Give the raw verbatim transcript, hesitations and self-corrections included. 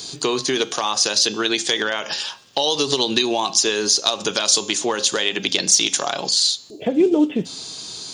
go through the process and really figure out all the little nuances of the vessel before it's ready to begin sea trials. Have you noticed